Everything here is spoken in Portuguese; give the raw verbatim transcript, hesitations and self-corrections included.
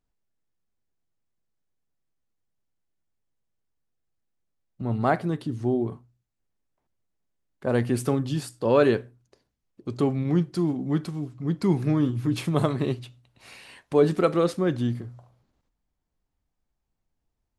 Uma máquina que voa. Cara, questão de história, eu tô muito, muito, muito ruim ultimamente. Pode ir pra próxima dica.